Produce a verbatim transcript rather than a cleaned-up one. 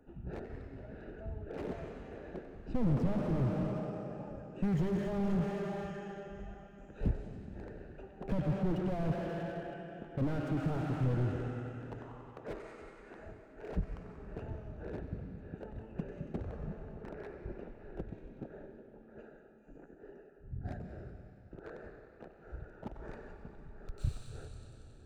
Something's happening. Huge incline. Couple push guys, but not too complicated.